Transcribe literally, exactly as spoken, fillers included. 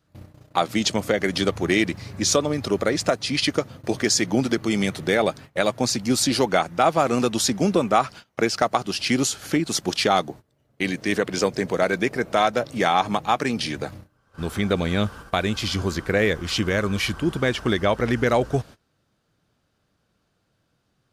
A vítima foi agredida por ele e só não entrou para a estatística porque, segundo o depoimento dela, ela conseguiu se jogar da varanda do segundo andar para escapar dos tiros feitos por Thiago. Ele teve a prisão temporária decretada e a arma apreendida. No fim da manhã, parentes de Rosicréia estiveram no Instituto Médico Legal para liberar o corpo.